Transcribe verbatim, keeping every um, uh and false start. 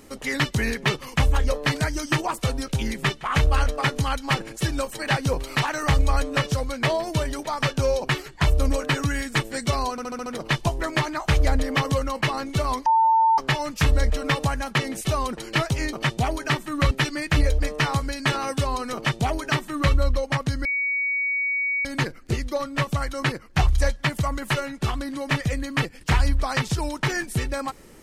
Kill people. What are you in you? You are studying evil. Bad, bad, bad, mad, mad. Still no fear of you. Are the wrong man, not show me know where you are going to do. Have to know the reason if you gone. Fuck them one now, your name a run up and down. Country make you know one of Kingston. You in, why would I feel run to me date me time in a run? Why would I feel run and go and be me? Big gun no fight no me. Protect me from me friend, coming no me enemy. Drive by shooting, see them.